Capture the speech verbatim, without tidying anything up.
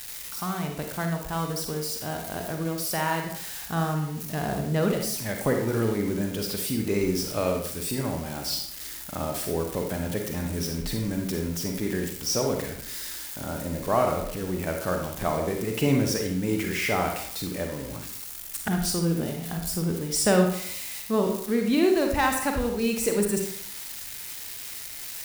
fine, but Cardinal Pell, this was a, a, a real sad um, uh, notice. Yeah, quite literally within just a few days of the funeral mass uh, for Pope Benedict and his entombment in Saint Peter's Basilica uh, in the grotto, here we have Cardinal Pell. It, it came as a major shock to everyone. Absolutely, absolutely. So we'll review the past couple of weeks. It was this